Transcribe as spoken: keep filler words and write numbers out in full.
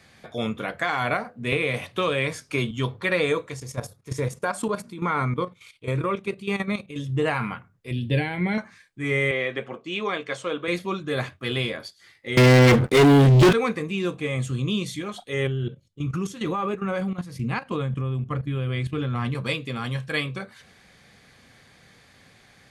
contracara de esto es que yo creo que se, se está subestimando el rol que tiene el drama, el drama de, deportivo en el caso del béisbol, de las peleas. Eh, el, yo tengo entendido que en sus inicios el, incluso llegó a haber una vez un asesinato dentro de un partido de béisbol en los años veinte, en los años treinta.